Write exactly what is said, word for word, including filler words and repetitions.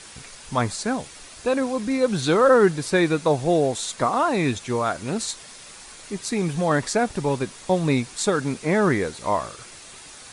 myself, that it would be absurd to say that the whole sky is gelatinous. It seems more acceptable that only certain areas are.